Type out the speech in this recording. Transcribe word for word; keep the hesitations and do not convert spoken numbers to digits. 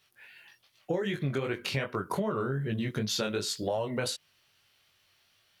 Or you can go to Camper Corner and you can send us long messages